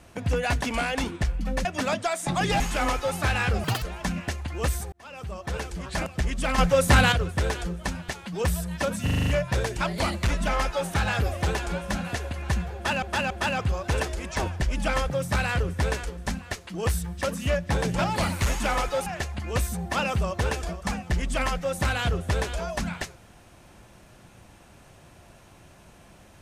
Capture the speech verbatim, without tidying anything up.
Victoria Kimani ebu lọ́jọ́ sí ó yẹ ìjọ àwọn tó sálárò ìjọ àwọn tó sálárò tó ti yé àpò ìjọ àwọn tó sálárò alọ́kọ̀ ìjọ àwọn tó sálárò tó ti yé àpò ìjọ àwọn tó alọ́kọ̀ ìjọ àwọn tó sálárò.